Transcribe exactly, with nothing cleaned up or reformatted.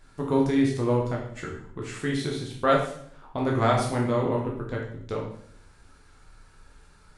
Difficulty is the low temperature, which freezes his breath on the glass window of the protective dome.